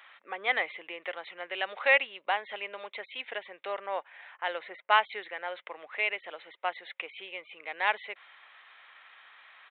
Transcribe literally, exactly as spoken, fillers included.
Mañana es el Día Internacional de la Mujer y van saliendo muchas cifras en torno a los espacios ganados por mujeres, a los espacios que siguen sin ganarse.